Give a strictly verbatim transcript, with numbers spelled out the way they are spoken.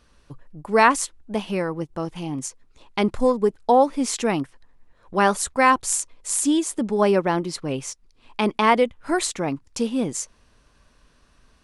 grasped the hare with both hands and pulled with all his strength, while Scraps seized the boy around his waist and added her strength to his.